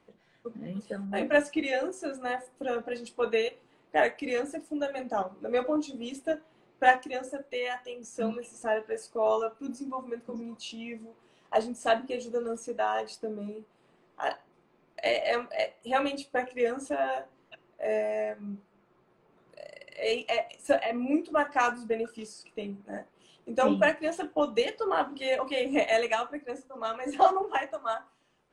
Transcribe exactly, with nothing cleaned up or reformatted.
Então... Aí para as crianças, né, para a gente poder... Cara, criança é fundamental. Do meu ponto de vista, para a criança ter a atenção necessária para a escola, para o desenvolvimento cognitivo, a gente sabe que ajuda na ansiedade também. É, é, é, realmente, para a criança, é, é, é, é muito marcado os benefícios que tem, né? Então, para a criança poder tomar, porque, ok, é legal para a criança tomar, mas ela não vai tomar